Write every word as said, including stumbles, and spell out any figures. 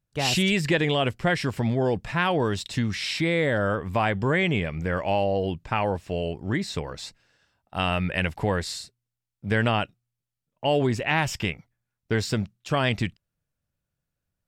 guest. She's getting a lot of pressure from world powers to share vibranium, their all-powerful resource. Um, and, of course, they're not always asking. There's some trying to